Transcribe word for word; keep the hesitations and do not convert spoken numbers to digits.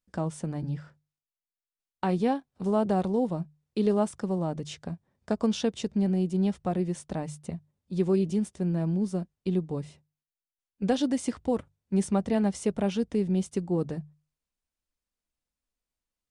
кался на них. А я, Влада Орлова, или ласково Ладочка, как он шепчет мне наедине в порыве страсти, его единственная муза и любовь. Даже до сих пор, несмотря на все прожитые вместе годы,